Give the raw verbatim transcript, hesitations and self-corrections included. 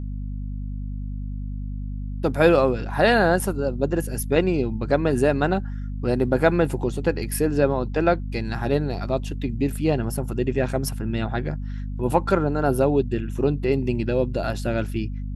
طب حلو قوي. حاليا انا لسه بدرس اسباني وبكمل زي ما انا، ويعني بكمل في كورسات الاكسل زي ما قلت لك. ان حاليا قطعت شوط كبير فيها، انا مثلا فاضل لي فيها خمسة في المية وحاجه. فبفكر ان انا ازود الفرونت اندنج ده وابدا اشتغل فيه.